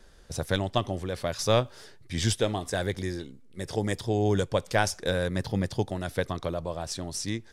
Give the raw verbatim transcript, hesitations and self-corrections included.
Ça fait longtemps qu'on voulait faire ça. Puis justement, avec les Métro Métro, le podcast euh, Métro Métro qu'on a fait en collaboration aussi,